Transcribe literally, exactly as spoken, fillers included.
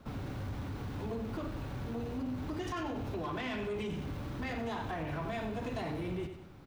มึงก็มึงมึงก็ช่างหัวแม่มึงไปดิแม่มึงอยากแต่งครับแม่มึงก็ไปแต่งเองดิ